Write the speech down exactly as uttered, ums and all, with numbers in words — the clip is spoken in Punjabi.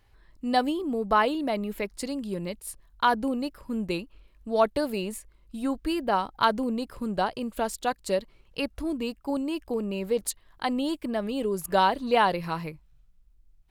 ਨਵੀਂ ਮੋਬਾਈਲ ਮੈਨੂਫੈਕਚਰਿੰਗ ਯੂਨਿਟਸ ਆਧੁਨਿਕ ਹੁੰਦੇ ਵਾਟਰਵੇਜ਼, ਯੂਪੀ ਦਾ ਆਧੁਨਿਕ ਹੁੰਦਾ ਇੰਫ੍ਰਾਸਟ੍ਰਕਚਰ ਇੱਥੋਂ ਦੇ ਕੋਨੇ ਕੋਨੇ ਵਿੱਚ ਅਨੇਕ ਨਵੇਂ ਰੋਜ਼ਗਾਰ ਲਿਆ ਰਿਹਾ ਹੈ।